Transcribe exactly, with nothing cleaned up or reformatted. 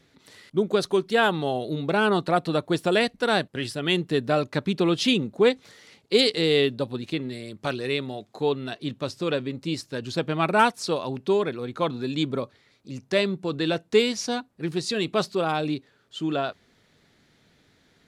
Dunque ascoltiamo un brano tratto da questa lettera, precisamente dal capitolo cinque, e eh, dopodiché ne parleremo con il pastore avventista Giuseppe Marrazzo, autore, lo ricordo, del libro Il tempo dell'attesa, riflessioni pastorali sulla